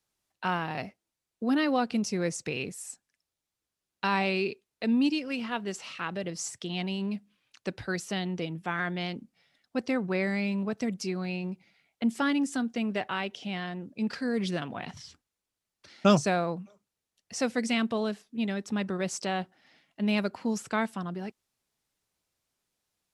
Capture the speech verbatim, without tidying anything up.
Uh, when I walk into a space, I immediately have this habit of scanning the person, the environment, what they're wearing, what they're doing, and finding something that I can encourage them with. Oh, So, so for example, if, you know, it's my barista and they have a cool scarf on, I'll be like,